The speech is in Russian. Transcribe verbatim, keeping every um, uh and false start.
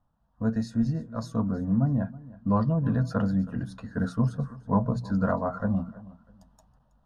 В этой связи особое внимание должно уделяться развитию людских ресурсов в области здравоохранения.